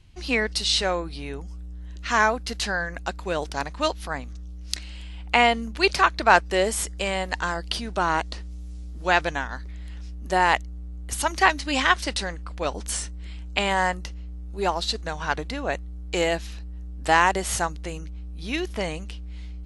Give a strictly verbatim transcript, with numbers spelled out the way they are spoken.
I'm here to show you how to turn a quilt on a quilt frame. And we talked about this in our Cubot webinar, that sometimes we have to turn quilts and we all should know how to do it. If that is something you think